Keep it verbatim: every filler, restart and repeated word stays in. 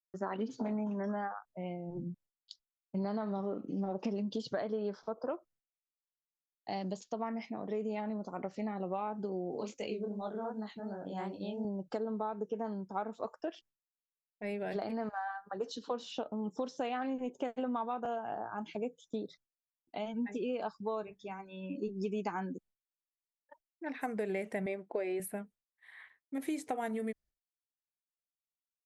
تزعليش مني ان انا آم، ان انا ما ما بكلمكيش بقالي فترة. آه، بس طبعا احنا اوريدي يعني متعرفين على بعض، وقلت ايه بالمرة ان احنا يعني ايه نتكلم بعض كده نتعرف اكتر. ايوه اكيد. لان ما ما جتش فرصة فرصة يعني نتكلم مع بعض عن حاجات كتير. آه، انت أيوة. ايه اخبارك؟ يعني ايه الجديد عندك؟ الحمد لله تمام كويسة. مفيش طبعا يومي